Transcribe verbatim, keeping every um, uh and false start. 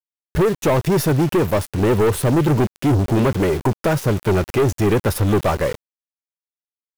پھر چوتھی صدی کے وسط میں وہ سمدر گپت کی حکومت میں گپتا سلطنت کے زیر تسلط آ گئے۔